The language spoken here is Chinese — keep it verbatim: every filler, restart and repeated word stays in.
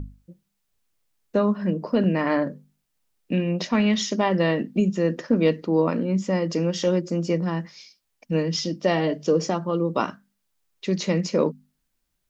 都很困难。嗯，创业失败的例子特别多，因为现在整个社会经济它可能是在走下坡路吧，就全球。